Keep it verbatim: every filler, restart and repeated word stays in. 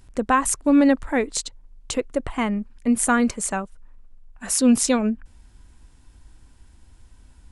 The Basque woman approached, took the pen, and signed herself, Asunción.